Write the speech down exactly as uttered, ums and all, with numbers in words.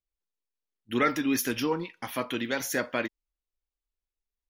Durante due stagioni ha fatto diverse apparizioni.